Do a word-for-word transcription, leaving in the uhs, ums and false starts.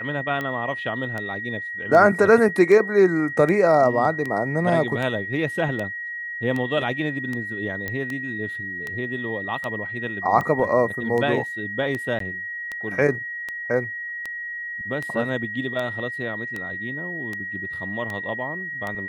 اعملها بقى، انا ما اعرفش اعملها العجينه بتتعمل لا انت ازاي. لازم تجيب لي الطريقه يا امم معلم، ان لا انا كنت. اجيبها لك، هي سهله. هي موضوع العجينه دي بالنسبه يعني، هي دي اللي في ال... هي دي اللي هو العقبه الوحيده اللي عقبه بالنسبه لي، اه في لكن الباقي الموضوع. الباقي سهل كله. حلو. حلو. بس خلاص. انا بتجيلي بقى خلاص، هي عملت لي العجينه، وبتجي بتخمرها طبعا بعد ما